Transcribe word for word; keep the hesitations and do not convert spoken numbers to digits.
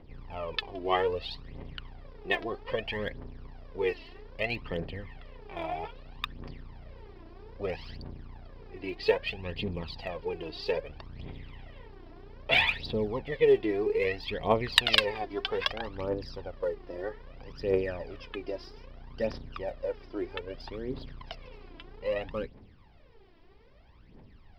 um, a wireless network printer with any printer, uh, with the exception that you must have Windows seven. So what you're going to do is you're obviously going to have your printer. Mine is set up right there. It's a uh, H P Desk DeskJet F three hundred series, and but